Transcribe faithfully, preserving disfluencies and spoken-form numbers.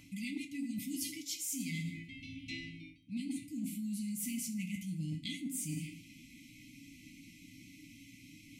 Grande più confuso che ci sia. Ma non confuso in senso negativo, anzi.